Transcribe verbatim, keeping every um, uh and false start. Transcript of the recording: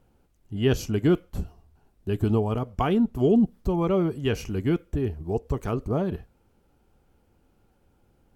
Gjeslegutt. Det kunne være beint vondt å være gjeslegutt i vått og kaldt vær.